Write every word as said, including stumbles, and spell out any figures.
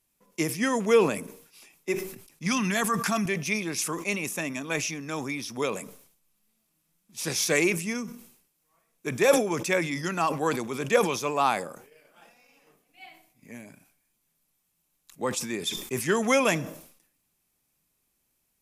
If you're willing, if you'll never come to Jesus for anything unless you know he's willing to save you. The devil will tell you you're not worthy. Well, the devil's a liar. Yeah. Watch this. If you're willing,